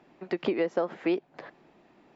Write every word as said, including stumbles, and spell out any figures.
to keep yourself fit.